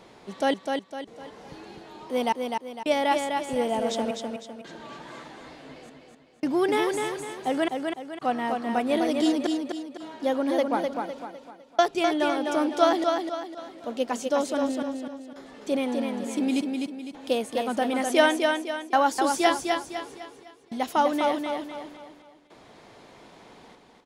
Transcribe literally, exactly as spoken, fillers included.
el tol, tol, tol, tol de la, de la, de la piedras, piedras y del arroyo. Algunas, algunas, algunas, algunas con, con compañeros de quinto, quinto, quinto y algunos de cuarto. Todos tienen lo, son todas, todas, porque casi todos son, son, son tienen, tienen similitud, que es la contaminación, el agua sucia, la fauna.